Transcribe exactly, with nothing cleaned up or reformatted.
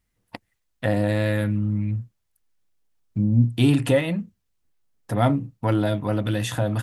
آم، ايه الكائن؟ تمام ولا ولا بلاش، خلينا